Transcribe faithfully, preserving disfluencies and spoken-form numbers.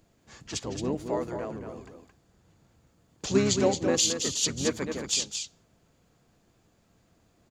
just a little farther down the road. Please don't miss its significance.